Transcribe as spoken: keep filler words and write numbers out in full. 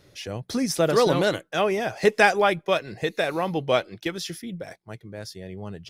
show, please let us know. Thrill a minute. Oh, yeah. Hit that like button. Hit that Rumble button. Give us your feedback. Mike and Bassiani one at